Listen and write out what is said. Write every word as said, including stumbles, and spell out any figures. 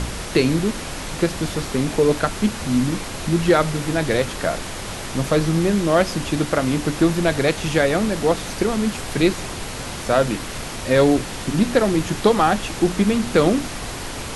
entendo o que as pessoas têm em colocar pepino no diabo do vinagrete, cara. Não faz o menor sentido pra mim, porque o vinagrete já é um negócio extremamente fresco, sabe? É o literalmente o tomate, o pimentão